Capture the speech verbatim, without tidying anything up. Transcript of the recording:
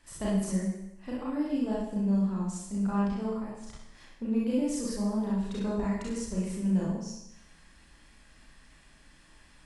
Spencer had already left the mill house and gone to Hillcrest when McGinnis was well enough to go back to his place in the mills.